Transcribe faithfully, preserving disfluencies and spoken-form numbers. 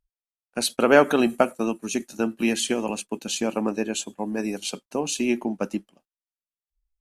Es preveu que l'impacte del projecte d'ampliació de l'explotació ramadera sobre el medi receptor sigui compatible.